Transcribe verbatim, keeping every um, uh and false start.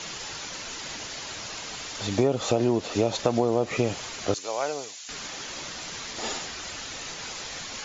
Сбер, салют, я с тобой вообще разговариваю?